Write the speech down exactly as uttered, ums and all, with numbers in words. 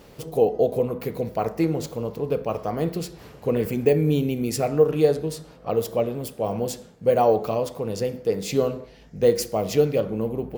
o con, que compartimos con otros departamentos con el fin de minimizar los riesgos a los cuales nos podamos ver abocados con esa intención de expansión de algunos grupos.